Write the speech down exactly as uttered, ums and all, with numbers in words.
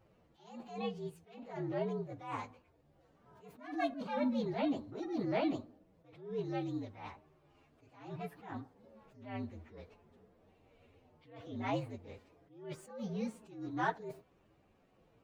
and energy spent on learning the bad. It's not like we haven't been learning. We've been learning, but we've been learning the bad. The time has come to learn the good, to recognize the good. We were so used to not listening.